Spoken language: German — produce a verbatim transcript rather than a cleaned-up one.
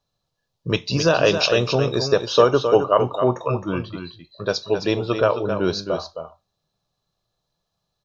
Mit dieser Einschränkung ist der Pseudo-Programmcode ungültig und das Problem sogar unlösbar.